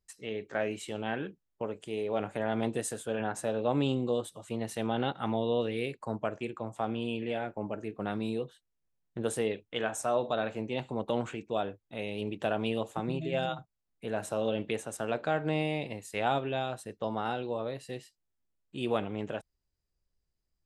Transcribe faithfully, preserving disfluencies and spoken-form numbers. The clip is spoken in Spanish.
eh, tradicional, porque, bueno, generalmente se suelen hacer domingos o fines de semana a modo de compartir con familia, compartir con amigos. Entonces, el asado para Argentina es como todo un ritual, eh, invitar amigos, familia, el asador empieza a hacer la carne, eh, se habla, se toma algo a veces, y bueno, mientras